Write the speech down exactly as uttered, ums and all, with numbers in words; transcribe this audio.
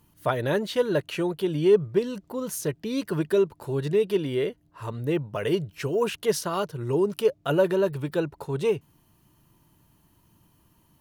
Financial लक्ष्यों के लिए बिल्कुल सटीक विकल्प खोजने के लिए हमने बड़े जोश के साथ लोन के अलग अलग विकल्प खोजे।